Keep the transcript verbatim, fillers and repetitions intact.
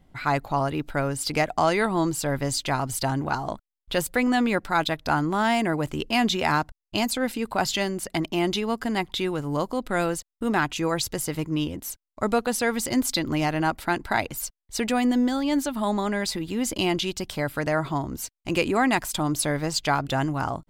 high-quality pros to get all your home service jobs done well. Just bring them your project online or with the Angie app, answer a few questions, and Angie will connect you with local pros who match your specific needs. Or book a service instantly at an upfront price. So join the millions of homeowners who use Angie to care for their homes and get your next home service job done well.